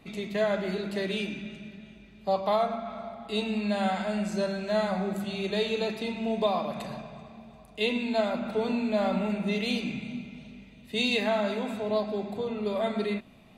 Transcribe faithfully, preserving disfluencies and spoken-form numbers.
كتابه الكريم فقال: إنا أنزلناه في ليلة مباركة إنا كنا منذرين فيها يفرق كل أمر